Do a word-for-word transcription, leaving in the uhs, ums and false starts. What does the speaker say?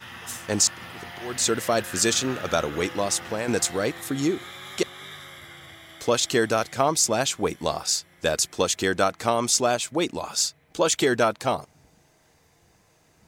and speak with a board-certified physician about a weight loss plan that's right for you. Get plushcare.com slash weight loss. That's plushcare.com slash weight loss. plushcare dot com.